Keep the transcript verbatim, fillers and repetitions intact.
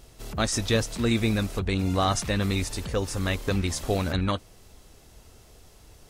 I suggest leaving them for being last enemies to kill to make them despawn and not